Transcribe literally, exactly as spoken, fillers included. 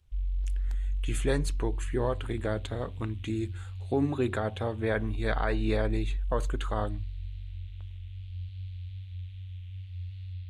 Die Flensburg-Fjord-Regatta und die Rum-Regatta werden hier alljährlich ausgetragen.